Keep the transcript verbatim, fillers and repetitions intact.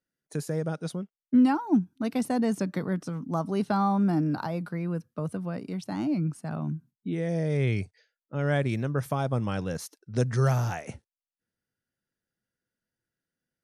to say about this one? No. Like I said, it's a good, it's a lovely film, and I agree with both of what you're saying. So yay. Alrighty, number five on my list, The Dry.